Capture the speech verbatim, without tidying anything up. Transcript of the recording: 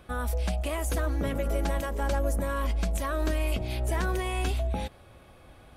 off. Guess I'm everything that I thought I was not. Tell me, tell me.